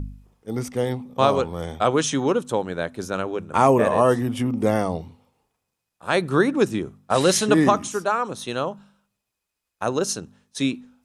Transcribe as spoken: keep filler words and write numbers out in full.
in this game? Well, oh, I would, man. I wish you would have told me that because then I wouldn't have I would have argued you down. I agreed with you. I listened Jeez. to Puckstradamus, you know. I listened. See,